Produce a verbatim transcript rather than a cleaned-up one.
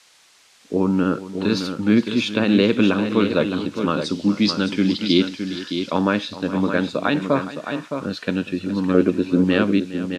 Und, äh, das möglichst dein Leben lang wohl, sage ich jetzt mal, so gut wie es natürlich geht. Auch meistens nicht immer ganz so einfach. Es kann natürlich immer mal wieder ein bisschen mehr wie